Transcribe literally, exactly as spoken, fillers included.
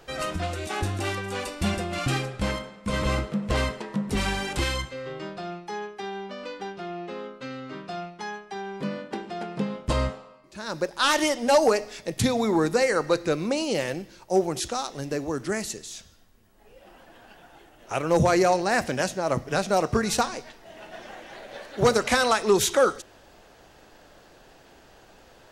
But I didn't know it until we were there. But the men over in Scotland, they wear dresses. I don't know why y'all laughing. That's not a, that's not a pretty sight. Well, they're kind of like little skirts.